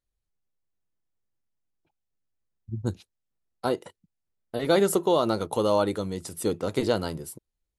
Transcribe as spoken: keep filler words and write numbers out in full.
あ、意外とそこはなんかこだわりがめっちゃ強いってわけじゃないんですね。